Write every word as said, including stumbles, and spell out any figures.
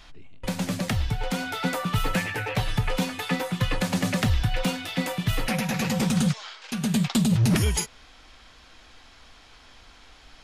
हैं।